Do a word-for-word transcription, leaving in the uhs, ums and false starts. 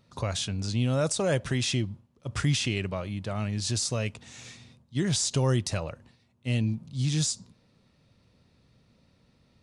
questions. And, you know, that's what I appreciate appreciate about you, Donnie, is just like, you're a storyteller, and you just,